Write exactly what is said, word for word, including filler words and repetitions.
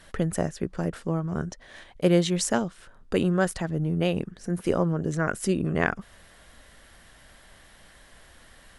"Princess," replied Florimond, "it is yourself, but you must have a new name, since the old one does not suit you now."